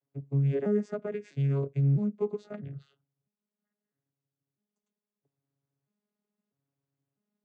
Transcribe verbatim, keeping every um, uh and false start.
hubiera desaparecido en muy pocos años.